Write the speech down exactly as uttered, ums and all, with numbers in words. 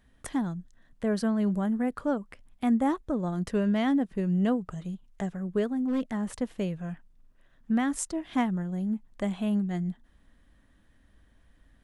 town there was only one red cloak, and that belonged to a man of whom nobody ever willingly asked a favor, Master Hammerling the hangman.